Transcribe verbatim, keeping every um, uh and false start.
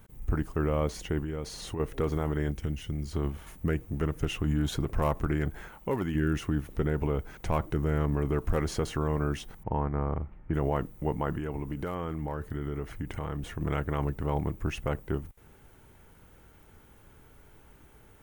pretty clear to us, J B S Swift doesn't have any intentions of making beneficial use of the property. And over the years, we've been able to talk to them or their predecessor owners on, uh, you know, why, what might be able to be done, marketed it a few times from an economic development perspective.